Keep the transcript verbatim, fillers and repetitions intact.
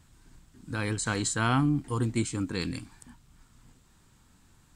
dahil sa isang orientation training.